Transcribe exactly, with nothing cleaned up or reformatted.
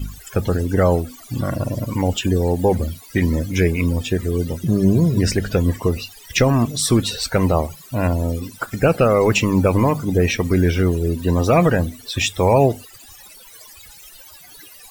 который играл молчаливого Боба в фильме «Джей и молчаливый Боб», mm-hmm. если кто не в курсе. В чем суть скандала? Когда-то очень давно, когда еще были живы динозавры, существовал